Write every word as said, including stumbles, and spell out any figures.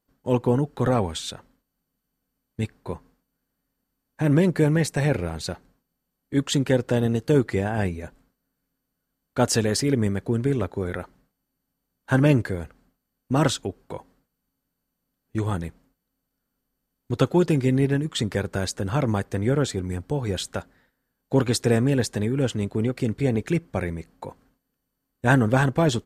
Olkoon ukko rauhassa. Mikko. Hän menköön meistä herraansa. Yksinkertainen ja töykeä äijä. Katselee silmimme kuin villakoira. Hän menköön. Mars, ukko. Juhani. Mutta kuitenkin niiden yksinkertaisten harmaitten jörösilmien pohjasta kurkistelee mielestäni ylös niin kuin jokin pieni klipparimikko. Ja hän on vähän paisuttunut